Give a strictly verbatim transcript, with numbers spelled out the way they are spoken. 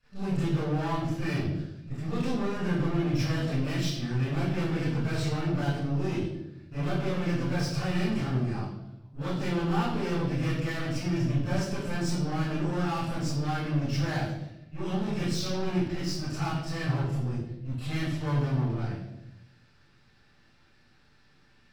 They did the wrong thing. If you look at where they're going to be drafting next year, they might be able to get the best running back in the league. They might be able to get the best tight end coming out. What they will not be able to get guaranteed is the best defensive lineman or an offensive lineman in the draft. You only get so many picks in the top ten, hopefully. You can't throw them away.